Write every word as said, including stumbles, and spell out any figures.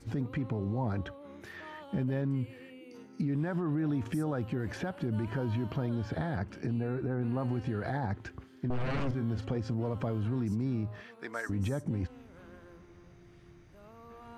think people want. And then you never really feel like you're accepted because you're playing this act, and they're they're in love with your act. And you're always in this place of, well, if I was really me, they might reject me.